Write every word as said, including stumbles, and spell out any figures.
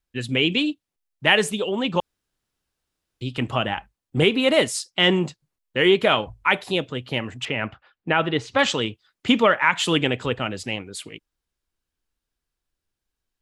Just maybe that is the only goal he can putt at. Maybe it is. And there you go. I can't play Cameron Champ now that especially people are actually going to click on his name this week.